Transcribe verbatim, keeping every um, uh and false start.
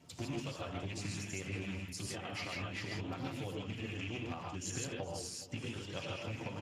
Verteidigungsministerium zu sehr anscheinend schon lange vorliegende Leopard-Liste aus die Berichterstattung kommt.